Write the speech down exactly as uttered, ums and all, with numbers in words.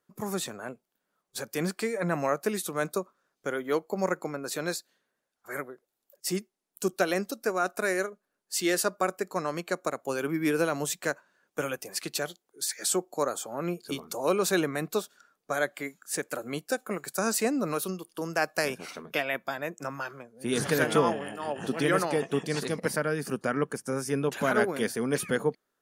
profesional. O sea, tienes que enamorarte del instrumento, pero yo como recomendación es, a ver, güey, sí, tu talento te va a traer, sí, esa parte económica para poder vivir de la música, pero le tienes que echar seso, corazón y, sí, y todos los elementos para que se transmita con lo que estás haciendo. No es un, un data y que le paren, no mames. Sí, es que o sea, de hecho, no, no, tú, tienes no. que, tú tienes sí. que empezar a disfrutar lo que estás haciendo claro, para güey. que sea un espejo